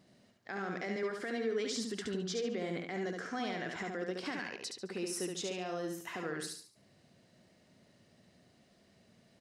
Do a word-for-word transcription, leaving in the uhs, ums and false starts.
Um, and there were friendly relations between Jabin and the clan of Heber the Kenite. Okay, so Jael is Heber's